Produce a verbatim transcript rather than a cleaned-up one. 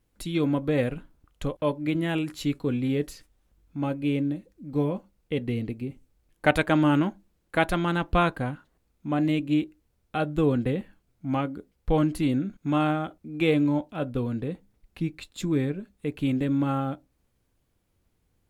tiyo maber to ok ginyal chiko liet ma gin go e dendgi. Kata kamano, kata mana paka ma nigi adhonde mag pontin ma geng'o adhonde kik chwer e kinde ma